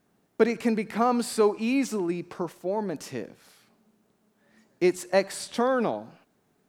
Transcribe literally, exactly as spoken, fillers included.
But it can become so easily performative. It's external.